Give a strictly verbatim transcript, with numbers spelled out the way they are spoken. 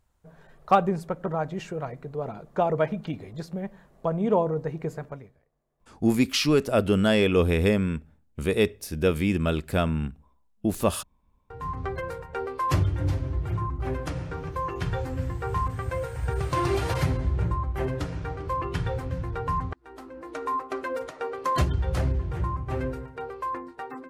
खाद्य इंस्पेक्टर राजेश राय के द्वारा कार्रवाई की गई, जिसमें पनीर और दही के सैंपल लिए गए। וביקשו את אדוני אלוהיהם ואת דוד מלכם ופח